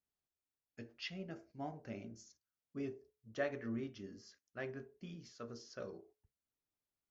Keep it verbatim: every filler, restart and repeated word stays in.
A chain of mountains with jagged ridges like the teeth of a sow.